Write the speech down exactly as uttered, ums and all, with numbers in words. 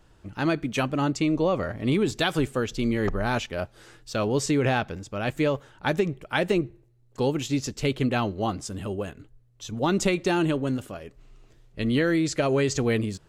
I might be jumping on Team Glover, and he was definitely first team Yuri Prochazka. So we'll see what happens. But I feel, I think, I think Glover just needs to take him down once, and he'll win. Just one takedown, he'll win the fight. And Yuri's got ways to win. He's